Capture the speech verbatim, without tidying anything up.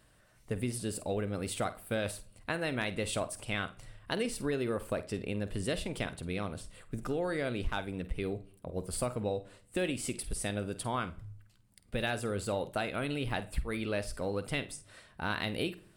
The visitors ultimately struck first, and they made their shots count. And this really reflected in the possession count, to be honest, with Glory only having the pill, or the soccer ball, thirty-six percent of the time. But as a result, they only had three less goal attempts, uh, and e-